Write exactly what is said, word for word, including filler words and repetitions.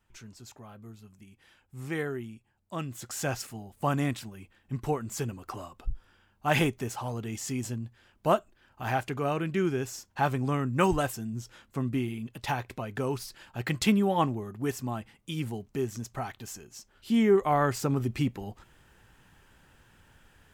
Patron subscribers of the very unsuccessful, financially important Cinema Club. I hate this holiday season, but I have to go out and do this. Having learned no lessons from being attacked by ghosts, I continue onward with my evil business practices. Here are some of the people